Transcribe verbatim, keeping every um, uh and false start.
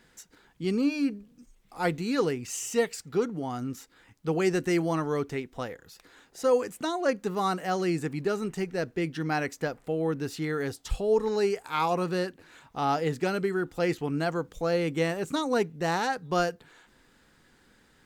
You need, ideally, six good ones the way that they want to rotate players. So it's not like Devon Ellies, if he doesn't take that big dramatic step forward this year, is totally out of it, uh, is going to be replaced, will never play again. It's not like that, but